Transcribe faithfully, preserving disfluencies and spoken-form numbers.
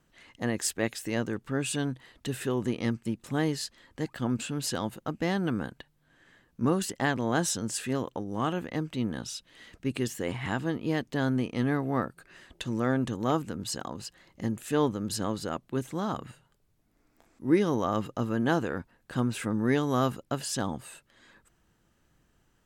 and expects the other person to fill the empty place that comes from self-abandonment. Most adolescents feel a lot of emptiness because they haven't yet done the inner work to learn to love themselves and fill themselves up with love. Real love of another comes from real love of self.